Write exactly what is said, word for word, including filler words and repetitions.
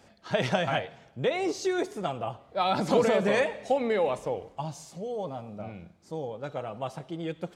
はいはいはい、はい、練習室なんだ。あ、そうそうそう、本名はそう。あ、そうなんだ、うん、そうだからまあ先に言っとく